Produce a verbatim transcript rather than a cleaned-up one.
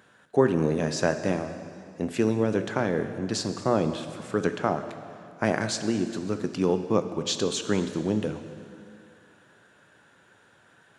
Accordingly, I sat down, and feeling rather tired and disinclined for further talk, I asked leave to look at the old book which still screened the window.